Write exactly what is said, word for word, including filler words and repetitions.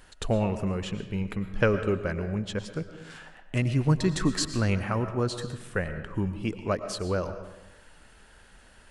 torn with emotion at being compelled to abandon Winchester, and he wanted to explain how it was to the friend whom he liked so well.